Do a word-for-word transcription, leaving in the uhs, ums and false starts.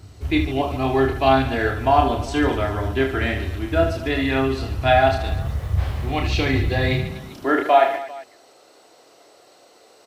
People want to know where to find their model and serial number on different engines. We've done some videos in the past, and we want to show you today where to find